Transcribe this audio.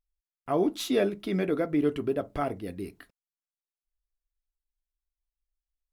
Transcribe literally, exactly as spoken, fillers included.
Auchiel kimedo gabiriyo to bedo apar gi adek.